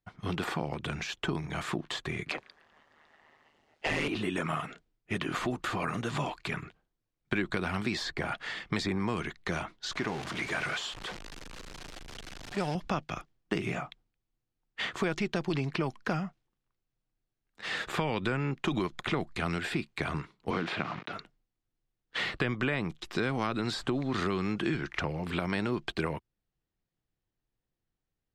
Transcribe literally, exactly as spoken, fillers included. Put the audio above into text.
under faderns tunga fotsteg. Hej lille man, är du fortfarande vaken? Brukade han viska med sin mörka, skrovliga röst. Ja pappa, det är jag. Får jag titta på din klocka? Fadern tog upp klockan ur fickan och höll fram den. Den blänkte och hade en stor rund urtavla med en uppdrag